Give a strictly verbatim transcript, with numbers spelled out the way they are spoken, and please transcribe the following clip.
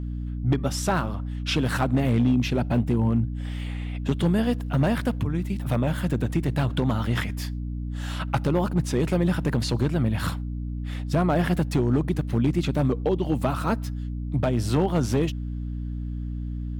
בבשר של אחד מהאלים של הפנתיאון. זאת אומרת, המערכת הפוליטית והמערכת הדתית הייתה אותו מערכת. אתה לא רק מציית למלך, אתה גם סוגד למלך. זה המערכת התיאולוגית הפוליטית שהייתה מאוד רווחת באזור הזה.